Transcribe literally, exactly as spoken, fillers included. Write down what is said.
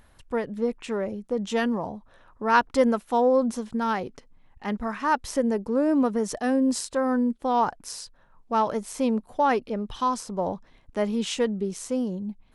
desperate victory, the general, wrapped in the folds of night, and perhaps in the gloom of his own stern thoughts, while it seemed quite impossible that he should be seen,